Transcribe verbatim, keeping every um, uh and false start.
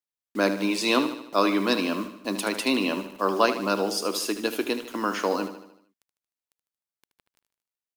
Magnesium, aluminum, and titanium are light metals of significant commercial importance.